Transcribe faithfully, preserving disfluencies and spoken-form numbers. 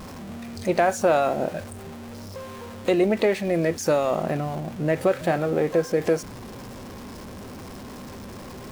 it has uh, a limitation in its uh, you know network channel. It is it is